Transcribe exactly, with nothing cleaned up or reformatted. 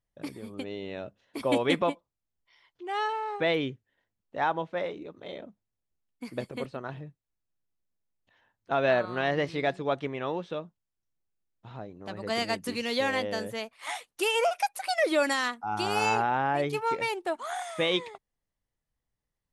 Ay, Dios mío. Como Bebop, No. Faye. Te amo, Faye, Dios mío. De estos personajes. A ver, no es de Am, Shigatsu wa Kimi no Uso. Ay, no, es de tampoco es de Trinity Katsuki no Yona, Seven. entonces. ¿Qué? ¿Eres Katsuki no Yona? ¿Qué? ¿En qué Ay, qué momento? fake